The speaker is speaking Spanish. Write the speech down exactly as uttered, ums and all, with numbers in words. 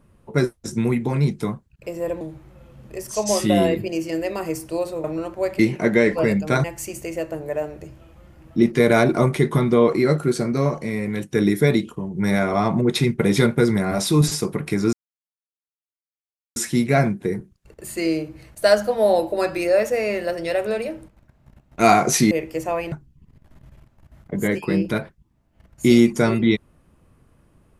Pues muy bonito. Es hermoso. Es como la Sí, definición de majestuoso. Uno no puede sí, creer haga que de cuenta. Guatemala existe y sea tan grande. Literal, aunque cuando iba cruzando en el teleférico me daba mucha impresión, pues me daba susto porque eso es gigante. Sí. ¿Estabas como, como el video ese de la señora Gloria? Ah, sí, Creer que esa vaina. haga de Sí, cuenta. sí, Y sí. también